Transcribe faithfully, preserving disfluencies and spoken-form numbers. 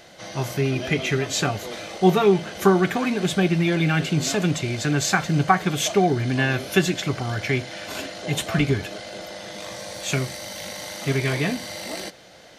of the picture itself. Although, for a recording that was made in the early nineteen seventies and has sat in the back of a storeroom in a physics laboratory, it's pretty good. So, here we go again.